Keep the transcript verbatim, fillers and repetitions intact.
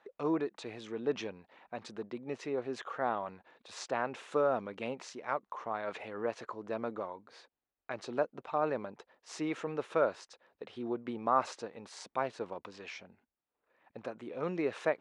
owed it to his religion and to the dignity of his crown to stand firm against the outcry of heretical demagogues, and to let the Parliament see from the first that he would be master in spite of opposition, and that the only effect